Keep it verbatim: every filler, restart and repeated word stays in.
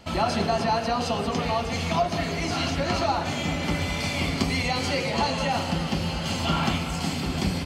邀请大家将手中的毛巾高举，一起旋转，力量借给悍将。